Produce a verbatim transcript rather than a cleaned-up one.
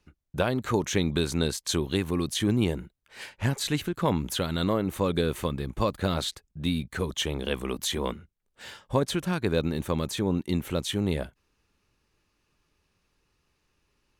dein Coaching-Business zu revolutionieren. Herzlich willkommen zu einer neuen Folge von dem Podcast Die Coaching-Revolution. Heutzutage werden Informationen inflationär.